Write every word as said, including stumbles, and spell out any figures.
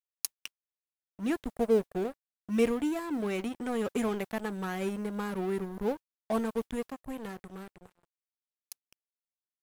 Nĩ ũtukũ gũkũ mĩrũri ya mweri noyo ironekana maĩ-inĩ ma rũĩ rũrũ ona gũtuĩka kwĩna nduma nduma.